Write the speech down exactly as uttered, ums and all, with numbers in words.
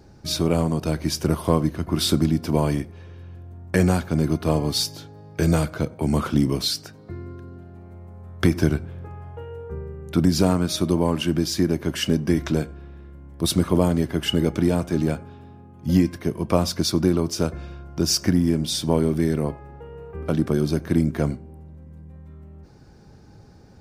So ravno taki strahovi, kakor so bili tvoji, enaka negotovost, enaka omahljivost. Peter, tudi zame so dovolj že besede kakšne dekle, posmehovanje kakšnega prijatelja, jedke opaske sodelavca, da skrijem svojo vero ali pa jo zakrinkam.